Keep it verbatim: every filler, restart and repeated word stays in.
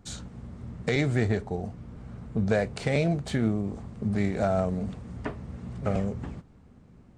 a vehicle that came to the um, uh,